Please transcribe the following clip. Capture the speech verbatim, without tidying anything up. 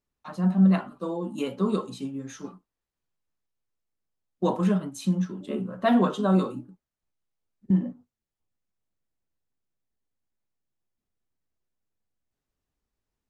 好像他们两个都也都有一些约束，我不是很清楚这个，但是我知道有一个，嗯，